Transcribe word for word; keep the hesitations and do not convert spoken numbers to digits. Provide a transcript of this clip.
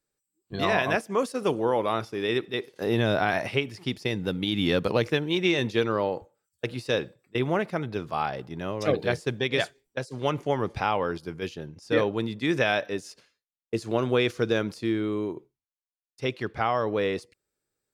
You know, Yeah, and um that's most of the world, honestly. They they you know, I hate to keep saying the media, but, like, the media in general, like you said, they wanna kinda divide, you know? Like, Totally. that's the Yeah. biggest that's one form of power is division. Yeah. So, when you do that, it's it's one way for them to take your power away, es